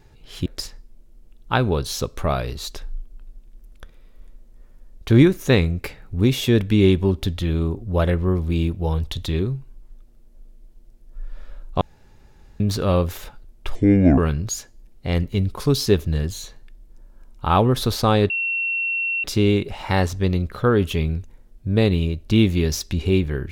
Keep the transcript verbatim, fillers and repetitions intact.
hit. I was surprised. Do you think we should be able to do whatever we want to do? In terms of tolerance and inclusiveness, our society has been encouraging many devious behaviors.